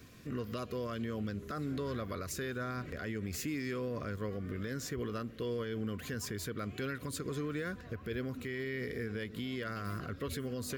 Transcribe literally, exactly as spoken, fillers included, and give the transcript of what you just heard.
Los datos han ido aumentando, las balaceras, hay homicidios, hay robo con violencia, y por lo tanto es una urgencia y se planteó en el Consejo de Seguridad. Esperemos que de aquí a, al próximo Consejo